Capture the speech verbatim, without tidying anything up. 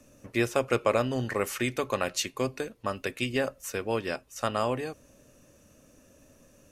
Empieza preparando un refrito con achicote, mantequilla, cebolla, zanahoria.